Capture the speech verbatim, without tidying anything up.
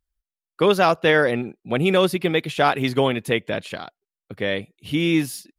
goes out there, and when he knows he can make a shot, he's going to take that shot. Okay. He's,